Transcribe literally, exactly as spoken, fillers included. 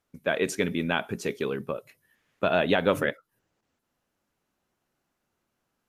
that it's going to be in that particular book. But uh, yeah, go for it.